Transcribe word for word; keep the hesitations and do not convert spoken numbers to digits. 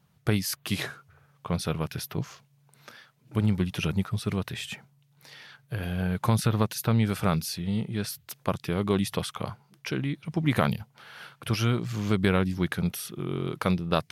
europejskich konserwatystów, bo nie byli to żadni konserwatyści. Konserwatystami we Francji jest partia gaullistowska, czyli republikanie, którzy wybierali w weekend kandydata